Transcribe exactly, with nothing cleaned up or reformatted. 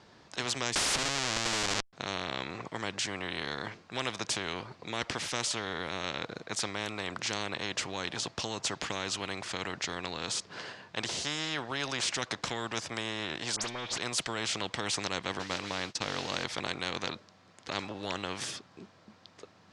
it was my senior um, or my junior year, one of the two. My professor, uh, it's a man named John H. White. He's a Pulitzer Prize-winning photojournalist. And he really struck a chord with me. He's the most inspirational person that I've ever met in my entire life, and I know that I'm one of